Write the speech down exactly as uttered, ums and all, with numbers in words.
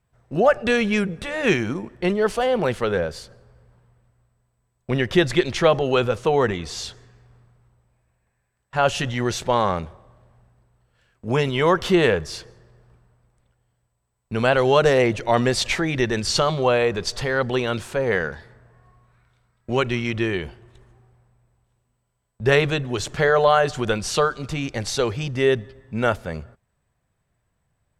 What do you do in your family for this? When your kids get in trouble with authorities, how should you respond? When your kids, no matter what age, are mistreated in some way that's terribly unfair, what do you do? David was paralyzed with uncertainty, and so he did nothing.